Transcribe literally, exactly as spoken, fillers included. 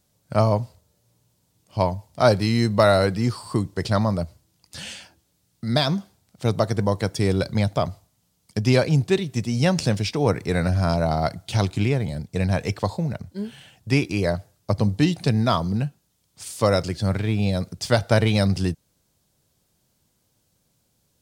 Ja. Ja. Nej, det är ju bara det är sjukt beklämmande. Men, för att backa tillbaka till Meta. Det jag inte riktigt egentligen förstår i den här kalkyleringen, i den här ekvationen. Mm. Det är att de byter namn för att liksom ren, tvätta rent lite.